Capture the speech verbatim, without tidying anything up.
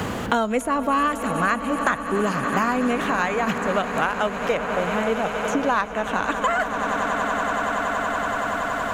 เออไม่ทราบว่าสามารถให้ตัดกุหลาบได้ไหมคะอยากจะแบบว่าเอาเก็บไปให้แบบที่รักอะค่ะ